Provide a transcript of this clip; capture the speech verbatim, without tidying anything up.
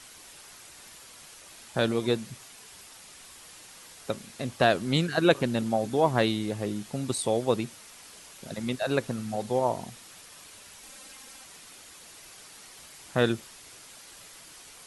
حلو جدا. طب انت مين قال لك ان الموضوع هي... هيكون بالصعوبة دي؟ يعني مين قال لك ان الموضوع؟ حلو.